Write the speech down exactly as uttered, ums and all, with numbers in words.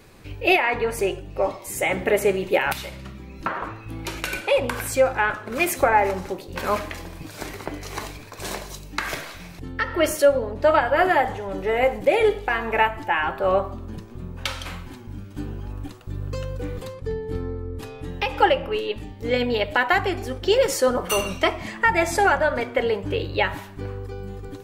e aglio secco, sempre se vi piace, e inizio a mescolare un pochino. A questo punto vado ad aggiungere del pangrattato. Eccole qui, le mie patate e zucchine sono pronte, adesso vado a metterle in teglia.